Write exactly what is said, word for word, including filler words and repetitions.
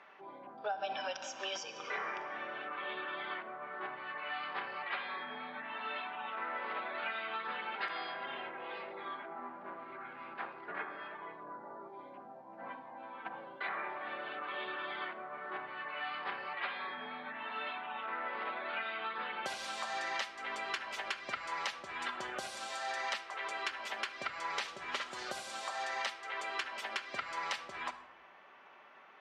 Robin Hood's music.